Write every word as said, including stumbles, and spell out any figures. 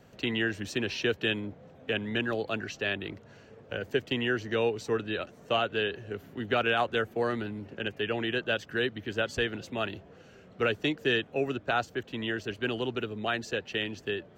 fifteen years, we've seen a shift in, in mineral understanding. Uh, fifteen years ago, it was sort of the thought that if we've got it out there for them and, and if they don't eat it, that's great because that's saving us money. But I think that over the past fifteen years, there's been a little bit of a mindset change that